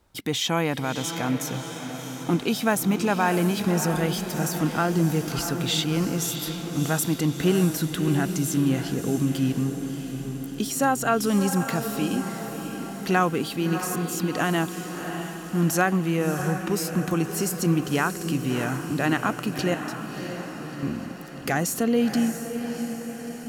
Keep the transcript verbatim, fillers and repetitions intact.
Bescheuert war das Ganze. Und ich weiß mittlerweile nicht mehr so recht, was von all dem wirklich so geschehen ist und was mit den Pillen zu tun hat, die sie mir hier oben geben. Ich saß also in diesem Café, glaube ich wenigstens, mit einer, nun sagen wir, robusten Polizistin mit Jagdgewehr und einer abgeklärten Geisterlady.